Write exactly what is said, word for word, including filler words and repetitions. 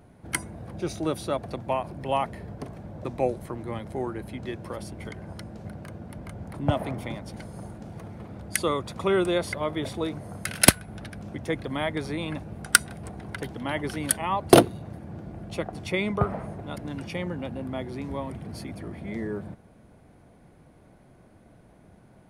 just lifts up to block the bolt from going forward if you did press the trigger. Nothing fancy. So to clear this, obviously, we take the magazine, take the magazine out, check the chamber, nothing in the chamber, nothing in the magazine well, you can see through here.